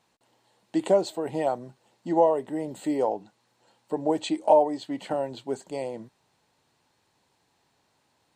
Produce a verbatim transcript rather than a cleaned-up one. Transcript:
Because for him you are a green field, from which he always returns with game.